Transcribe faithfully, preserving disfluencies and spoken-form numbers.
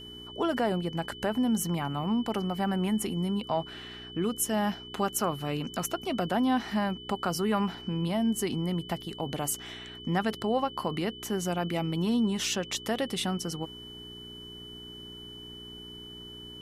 Ulegają jednak pewnym zmianom. Porozmawiamy między innymi o luce płacowej. Ostatnie badania pokazują między innymi taki obraz. Nawet połowa kobiet zarabia mniej niż cztery tysiące złotych.